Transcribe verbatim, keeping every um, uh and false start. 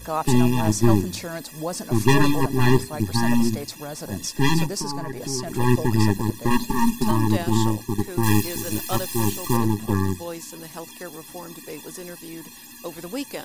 option unless health insurance wasn't affordable to ninety-five percent of the state's residents. So this is going to be a central focus of the debate. Tom Daschle, who is an unofficial but important voice in the health care reform debate, was interviewed over the weekend